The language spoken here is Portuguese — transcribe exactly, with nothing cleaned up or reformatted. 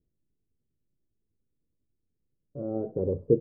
Ah, cara,